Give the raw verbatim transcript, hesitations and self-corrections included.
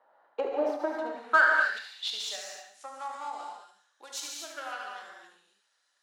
It whispered to me first, she said, from Norhala, when she put it on Laramie.